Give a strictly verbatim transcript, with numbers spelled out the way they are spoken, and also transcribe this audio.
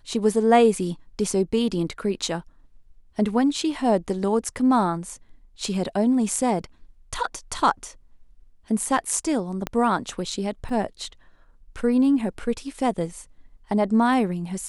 She was a lazy, disobedient creature, and when she heard the Lord's commands, she had only said, "Tut, tut," and sat still on the branch where she had perched, preening her pretty feathers and admiring her